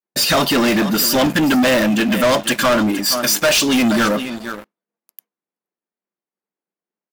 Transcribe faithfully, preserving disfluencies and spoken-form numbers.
has calculated the slump in demand in developed economies, especially in Europe.